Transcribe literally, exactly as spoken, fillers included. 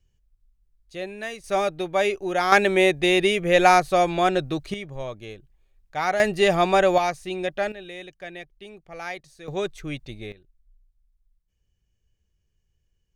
चेन्नइसँ Dubai उड़ानमे देरी भेलासँ मन दुखी भऽ गेल कारण जे हमर वाशिंगटन लेल कनेक्टिंग फ्लाइट सेहो छूटि गेल।